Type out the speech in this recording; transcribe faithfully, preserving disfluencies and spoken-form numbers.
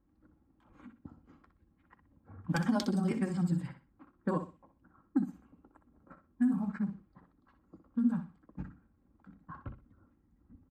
本来看到这个东西特别想减肥，结果，嗯，真的好吃，真的。